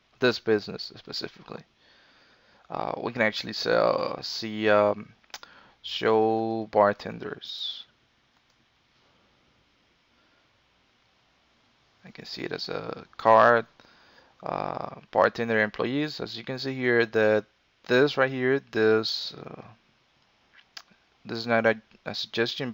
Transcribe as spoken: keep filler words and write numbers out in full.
this business specifically. Uh, we can actually sell, see um, show bartenders. I can see it as a card. Uh, bartender employees. As you can see here, that this right here, this uh, this is not a, a suggestion